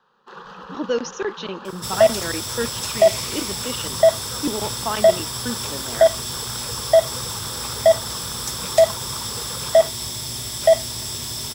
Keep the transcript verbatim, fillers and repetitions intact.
Although searching in binary search trees is efficient, you won't find any fruits in there.